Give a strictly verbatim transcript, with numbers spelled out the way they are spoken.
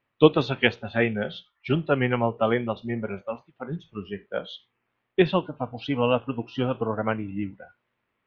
Totes aquestes eines, juntament amb el talent dels membres dels diferents projectes, és el que fa possible la producció de programari lliure.